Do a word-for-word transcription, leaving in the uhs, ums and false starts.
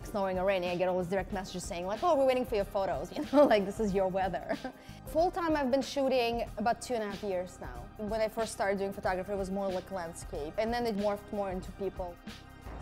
snowing or raining, I get all these direct messages saying like, oh, we're waiting for your photos, you know, like this is your weather. Full time I've been shooting about two and a half years now. When I first started doing photography, it was more like landscape, and then it morphed more into people.